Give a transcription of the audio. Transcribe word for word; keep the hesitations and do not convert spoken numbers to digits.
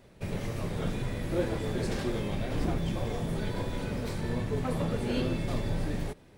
Questo così.